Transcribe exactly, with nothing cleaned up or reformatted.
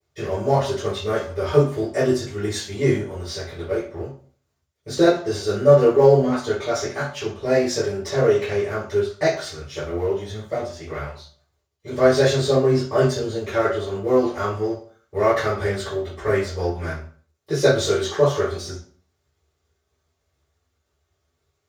On March the twenty-ninth with a hopeful edited release for you on the second of April. Instead, this is another Rolemaster classic actual play set in Terry K. Amthor's excellent Shadow World using fantasy grounds. You can find session summaries, items and characters on World Anvil, where our campaign is called The Praise of Old Men. This episode is cross-referenced